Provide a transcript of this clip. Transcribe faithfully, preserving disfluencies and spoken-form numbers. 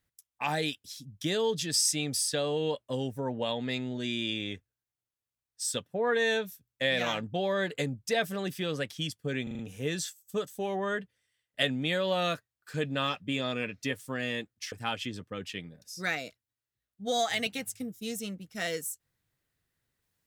I Gil just seems so overwhelmingly supportive and yeah. on board, and definitely feels like he's putting his foot forward, and Myrla could not be on a different with how she's approaching this. Right. Well, and it gets confusing because